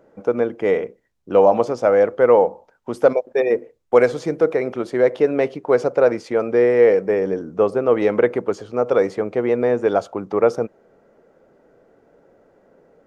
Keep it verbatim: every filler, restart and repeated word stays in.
en el que lo vamos a saber, pero justamente por eso siento que inclusive aquí en México esa tradición de, del dos de noviembre, que pues es una tradición que viene desde las culturas